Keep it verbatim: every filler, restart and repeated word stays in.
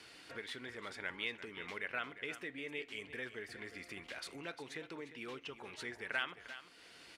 versiones de almacenamiento y memoria RAM. Este viene en tres versiones distintas, una con ciento veintiocho con seis de RAM,